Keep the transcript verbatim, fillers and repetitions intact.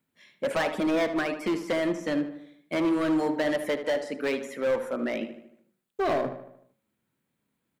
If I can add my two cents and anyone will benefit, that's a great thrill for me. Oh.